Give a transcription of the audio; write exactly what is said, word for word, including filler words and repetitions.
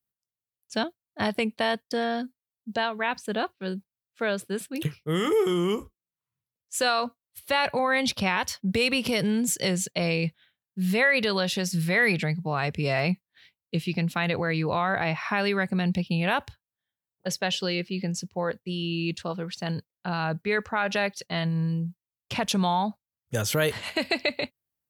So I think that uh, about wraps it up for, for us this week. Ooh. So Fat Orange Cat, Baby Kittens is a very delicious, very drinkable I P A. If you can find it where you are, I highly recommend picking it up, especially if you can support the twelve percent uh, beer project and catch them all. That's right.